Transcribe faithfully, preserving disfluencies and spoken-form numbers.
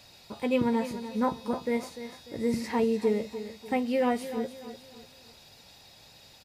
anyone else has not got this, but this is how you do it. Thank you guys for